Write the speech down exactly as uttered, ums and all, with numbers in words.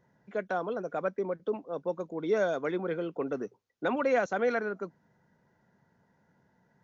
கட்டாமல் அந்த கபத்தை மட்டும் போக்கக்கூடிய வழிமுறைகள் கொண்டது. நம்முடைய சமையலறையில் இருக்க